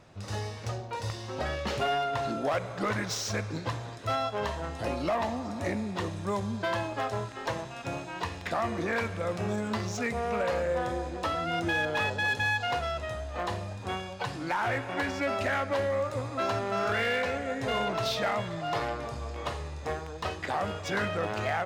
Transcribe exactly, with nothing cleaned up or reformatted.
What good is sitting alone in the room? Come hear the music play. Yeah. Life is a cabaret, oh chum. Come to the cabaret.